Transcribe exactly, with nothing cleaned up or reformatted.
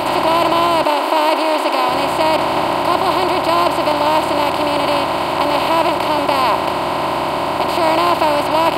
to Guatemala about five years ago, and they said a couple hundred jobs have been lost in that community, and they haven't come back. And sure enough, I was walking